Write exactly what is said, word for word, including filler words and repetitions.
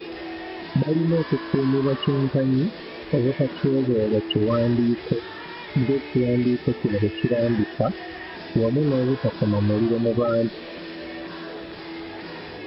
balina okukuumibwa kyenkanyi obutakyebeera kiwandiiko ng'ekiwandiiko kino bwe kirambika wamu n'obutakoma muliro mu bantu.